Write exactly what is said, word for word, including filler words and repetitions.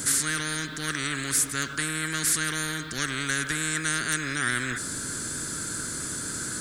الصراط المستقيم صراط الذين أنعمت